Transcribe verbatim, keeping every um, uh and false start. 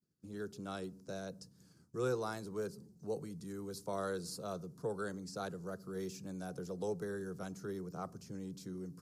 here tonight that really aligns with what we do as far as uh, the programming side of recreation, in that there's a low barrier of entry with opportunity to improve